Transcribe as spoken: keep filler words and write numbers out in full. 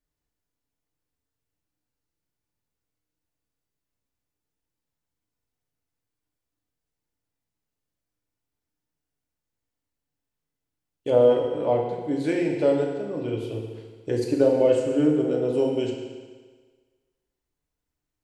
Ya artık vizeyi internetten alıyorsun. Eskiden başvuruyordun en az on beş